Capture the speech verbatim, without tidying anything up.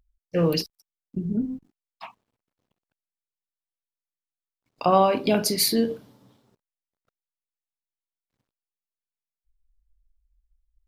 就嗯哼。哦，药剂师。